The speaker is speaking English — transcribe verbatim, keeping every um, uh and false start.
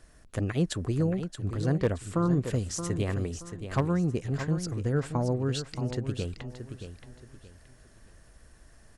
The knights wheeled and presented a firm face to the enemy, covering the entrance of their followers into the gate.